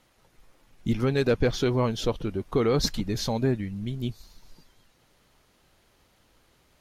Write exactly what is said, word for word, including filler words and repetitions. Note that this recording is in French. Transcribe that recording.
Il venait d'apercevoir une sorte de colosse qui descendait d'une Mini.